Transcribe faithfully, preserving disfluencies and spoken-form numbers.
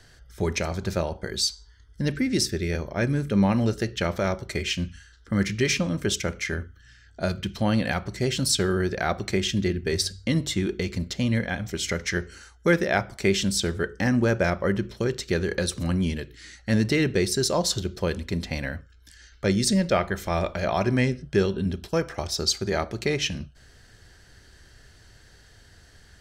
for Java developers. In the previous video, I moved a monolithic Java application from a traditional infrastructure of deploying an application server, the application database, into a container infrastructure where the application server and web app are deployed together as one unit, and the database is also deployed in a container. By using a Docker file, I automated the build and deploy process for the application.